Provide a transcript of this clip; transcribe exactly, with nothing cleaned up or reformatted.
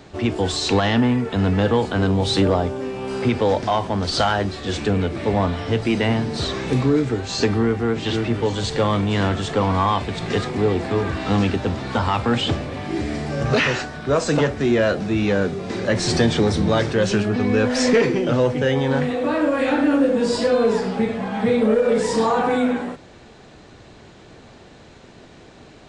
People slamming in the middle, and then we'll see like people off on the sides just doing the full-on hippie dance. The groovers. The groovers, just groovers. People just going, you know, just going off. It's it's really cool. And then we get the the hoppers. We also get the uh, the uh, existentialist black dressers with the lips, the whole thing, you know. And by the way, I know that this show is be being really sloppy.